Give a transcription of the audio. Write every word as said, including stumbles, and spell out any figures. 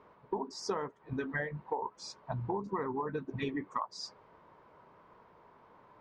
Both served in the Marine Corps, and both were awarded the Navy Cross.